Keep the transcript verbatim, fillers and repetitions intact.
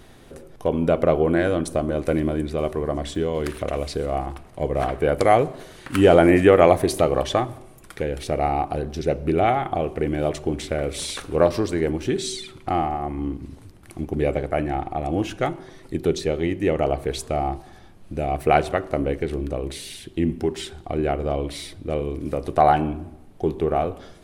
Com de pregoner, doncs, també el tenim a dins de la programació i farà la seva obra teatral. I a la nit hi haurà la festa grossa, que serà el Josep Vilà, el primer dels concerts grossos, diguem-ho així. Hem convidat aquest any a la Musca i tot seguit hi haurà la festa de Flashback, també, que és un dels inputs al llarg dels, del, de tot l'any cultural